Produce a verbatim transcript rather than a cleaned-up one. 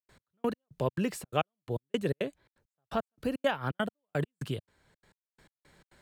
ᱞᱚᱠᱷᱱᱳ ᱨᱮᱭᱟᱜ ᱯᱟᱵᱽᱞᱤᱠ ᱥᱟᱜᱟᱲᱚᱢ ᱵᱚᱱᱫᱮᱡ ᱨᱮ ᱥᱟᱯᱷᱟᱼᱥᱟᱹᱯᱷᱤ ᱨᱮᱭᱟᱜ ᱟᱱᱟᱴ ᱫᱚ ᱟᱹᱲᱤᱥ ᱜᱮᱭᱟ ᱾